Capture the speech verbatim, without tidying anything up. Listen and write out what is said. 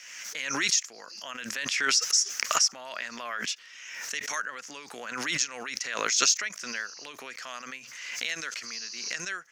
and reached for on adventures small and large. They partner with local and regional retailers to strengthen their local economy and their community, and they're